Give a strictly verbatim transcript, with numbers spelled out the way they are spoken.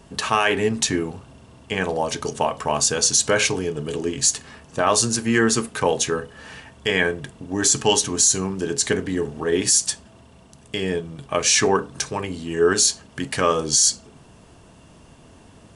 tied into analogical thought process, especially in the Middle East. Thousands of years of culture, and we're supposed to assume that it's going to be erased in a short twenty years because